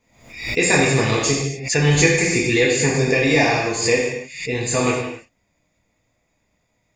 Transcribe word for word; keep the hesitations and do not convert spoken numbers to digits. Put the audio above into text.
Esa misma noche, se anunció que Ziggler se enfrentaría a Rusev en SummerSlam.